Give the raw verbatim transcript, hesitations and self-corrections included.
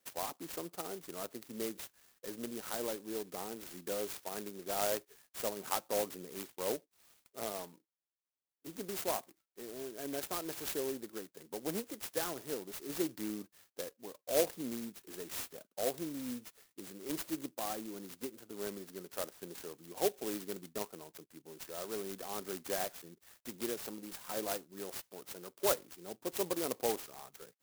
sloppy sometimes. You know, I think he makes as many highlight reel dimes as he does finding the guy selling hot dogs in the eighth row. Um, he can be sloppy, and, and that's not necessarily the great thing. But when he gets downhill, this is a dude that where all he needs is a step. All he needs is an inch to get by you, and he's getting to the rim, and he's going to try to finish over you. Hopefully, he's going to be dunking on some people this year. I really need Andre Jackson to get at some of these highlight reel Sports Center plays. You know, put somebody on a poster, Andre.